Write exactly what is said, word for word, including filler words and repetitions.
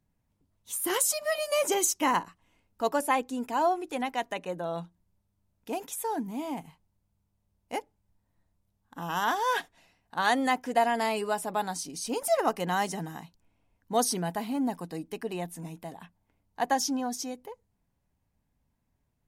久しぶりね、ジェシカ。ここ最近顔を見てなかったけど、元気そうね。え？ああ、あんなくだらない噂話信じるわけないじゃない。もしまた変なこと言ってくるやつがいたら、私に教えて。